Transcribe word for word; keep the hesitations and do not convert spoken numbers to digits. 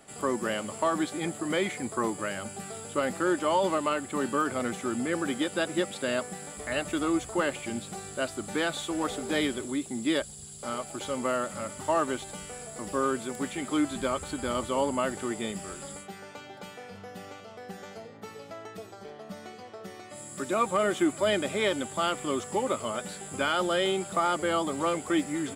program, the Harvest Information Program. So I encourage all of our migratory bird hunters to remember to get that HIP stamp, answer those questions. That's the best source of data that we can get uh, for some of our uh, harvest of birds, which includes the ducks, the doves, all the migratory game birds. For dove hunters who've planned ahead and applied for those quota hunts, Dye Lane, Clybell, and Rum Creek usually